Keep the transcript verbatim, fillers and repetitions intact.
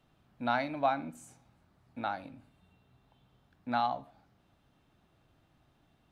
nine ones, nine. Now